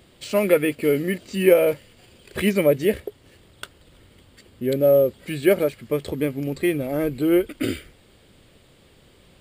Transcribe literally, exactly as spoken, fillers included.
Shang avec euh, multi euh, prises, on va dire. Il y en a plusieurs, là je peux pas trop bien vous montrer. Il y en a un, deux,